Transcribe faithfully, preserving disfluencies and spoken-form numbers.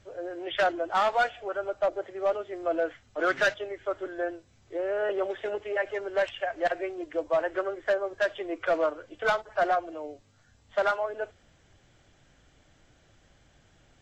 እንሻለን አባሽ ወደ መጣበት ሊባኖስ ይመለስ ወሬዎቻችን ይፈቱልን የሙስሊሙ ጥያቄ ምላሽ ያገኝ ይገባል ህገ መንግስታዊ መብታችን ይከበር ኢስላም ሰላም ነው ሰላማዊነት